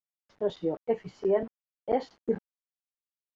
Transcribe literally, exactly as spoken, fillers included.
Una administració eficient és irrenunciable.